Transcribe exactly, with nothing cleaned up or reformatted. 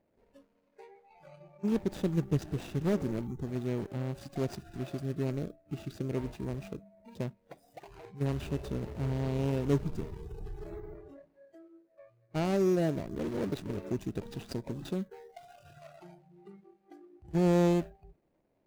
Niepotrzebny bezpośrednio, bym powiedział, a w sytuacji, w której się znajdujemy, jeśli chcemy robić one-shot, one-shoty, eee, low-hity. Ale no, nie będę się będę kłócił tak coś całkowicie. Eee,